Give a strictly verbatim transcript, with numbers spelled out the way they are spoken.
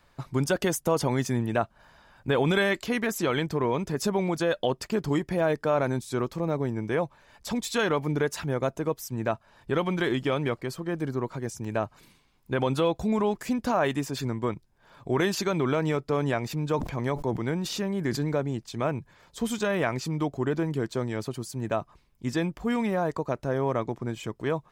문자캐스터 정의진입니다. 네, 오늘의 케이비에스 열린 토론 대체복무제 어떻게 도입해야 할까라는 주제로 토론하고 있는데요. 청취자 여러분들의 참여가 뜨겁습니다. 여러분들의 의견 몇 개 소개해드리도록 하겠습니다. 네, 먼저 콩으로 퀸타 아이디 쓰시는 분. 오랜 시간 논란이었던 양심적 병역 거부는 시행이 늦은 감이 있지만 소수자의 양심도 고려된 결정이어서 좋습니다. 이젠 포용해야 할 것 같아요 라고 보내주셨고요.